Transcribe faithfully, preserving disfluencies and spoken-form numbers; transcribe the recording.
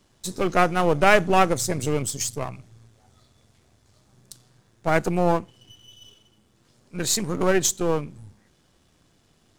только одного. Дай благо всем живым существам. Поэтому Нарсимха говорит, что